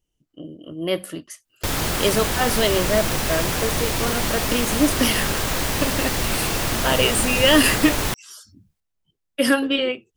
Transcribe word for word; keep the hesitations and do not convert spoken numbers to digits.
en Netflix. Eso pasó en esa época, ahorita estoy con otra crisis, pero parecida. También